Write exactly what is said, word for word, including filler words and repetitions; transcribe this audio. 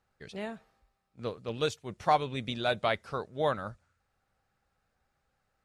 years. Yeah. The, the list would probably be led by Kurt Warner.